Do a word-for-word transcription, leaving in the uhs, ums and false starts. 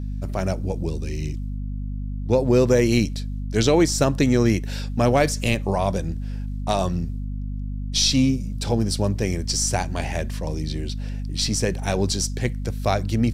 and find out what will they eat. What will they eat? There's always something you'll eat. My wife's Aunt Robin, um, she told me this one thing and it just sat in my head for all these years. She said, I will just pick the five, give me